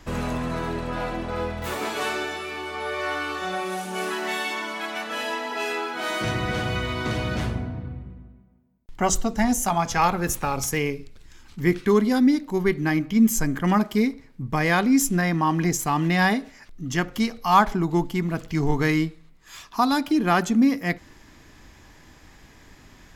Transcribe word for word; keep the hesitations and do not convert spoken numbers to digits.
प्रस्तुत हैं समाचार विस्तार से। विक्टोरिया में कोविड नाइन्टीन संक्रमण के बयालीस नए मामले सामने आए, जबकि आठ लोगों की मृत्यु हो गई। हालांकि राज्य में एक